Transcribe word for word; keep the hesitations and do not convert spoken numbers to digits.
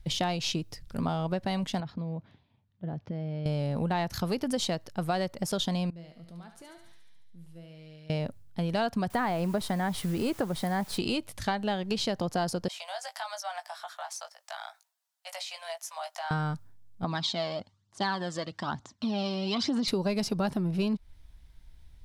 בשעה אישית. כלומר, הרבה פעמים כשאנחנו, יודעת, אולי את חווית את זה, שאת עבדת עשר שנים באוטומציה, ואני לא יודעת מתי, האם בשנה השביעית או בשנה התשיעית, התחלת להרגיש שאת רוצה לעשות את השינוי הזה, כמה זמן לקח לך לעשות את, ה, את השינוי עצמו, את ה, ממש צעד הזה לקראת. יש איזשהו רגע שבו אתה מבין,